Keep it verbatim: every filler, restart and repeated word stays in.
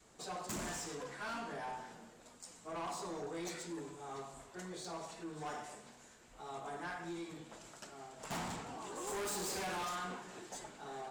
Self-defense in combat, but also a way to uh, bring yourself through life uh, by not meeting uh, forces head on. Uh,